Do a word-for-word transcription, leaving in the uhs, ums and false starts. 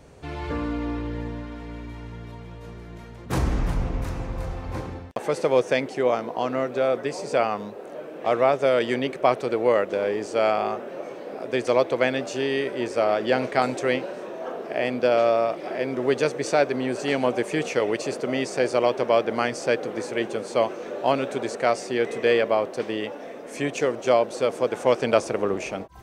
First of all, thank you. I'm honored. Uh, this is um, a rather unique part of the world. Uh, is, uh, there's a lot of energy. It's a young country. And, uh, and we're just beside the Museum of the Future, which is, to me, says a lot about the mindset of this region. So honored to discuss here today about uh, the future of jobs uh, for the fourth industrial revolution.